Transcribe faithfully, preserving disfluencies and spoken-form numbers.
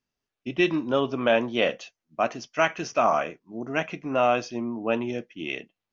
He didn't know the man yet, but his practiced eye would recognize him when he appeared.